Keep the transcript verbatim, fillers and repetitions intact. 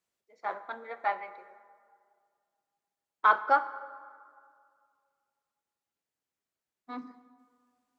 शाहरुख खान मेरा फेवरेट है। आपका? हुँ।